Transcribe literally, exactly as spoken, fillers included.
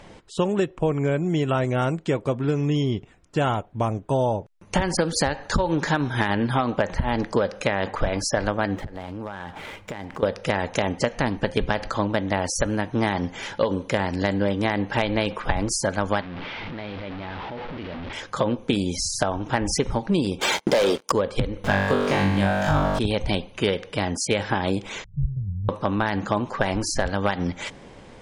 สงฤทธิ์พลเงินมีรายงานเกี่ยวกับเรื่องนี้จากบางกอกท่านสมศักดิ์ทงคำหารรองประธานกวดกาแขวงสารวันแถลงว่าการกวดกาการจัดตั้งปฏิบัติของบรรดาสำนักงานองค์การและหน่วยงานภายในแขวงสารวันในระยะหกเดือนของปีสองพันสิบหกนี้ได้กวดเห็นปรากฏการณ์ย่อท้อที่เฮ็ดให้เกิดการเสียหายประมาณของแขวงสารวัน